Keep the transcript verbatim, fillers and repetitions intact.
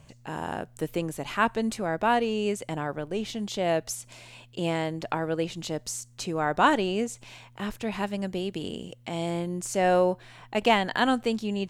uh, the things that happen to our bodies and our relationships and our relationships to our bodies after having a baby. And so again, I don't think you need